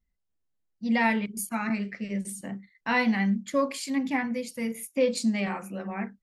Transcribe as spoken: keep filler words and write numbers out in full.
İlerli bir sahil kıyısı. Aynen. Çoğu kişinin kendi işte site içinde yazlığı var.